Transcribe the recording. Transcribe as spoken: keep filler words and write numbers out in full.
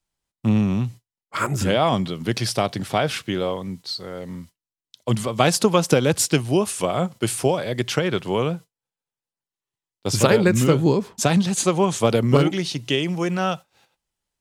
Mhm. Wahnsinn. Ja, und wirklich Starting-Five-Spieler. Und, ähm, und weißt du, was der letzte Wurf war, bevor er getradet wurde? Das sein letzter Mö- Wurf? Sein letzter Wurf war der mögliche Game-Winner